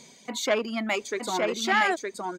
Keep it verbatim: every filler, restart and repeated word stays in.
Shady and Matrix on the show. Matrix on